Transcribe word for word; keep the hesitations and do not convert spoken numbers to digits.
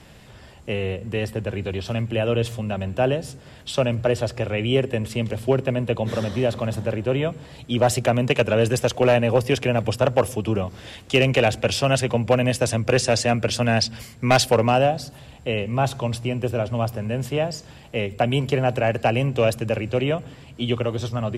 eh, de este territorio. Son empleadores fundamentales, son empresas que revierten siempre fuertemente comprometidas con este territorio y básicamente que a través de esta escuela de negocios quieren apostar por futuro. Quieren que las personas que componen estas empresas sean personas más formadas, eh, más conscientes de las nuevas tendencias. Eh, también quieren atraer talento a este territorio y yo creo que eso es una noticia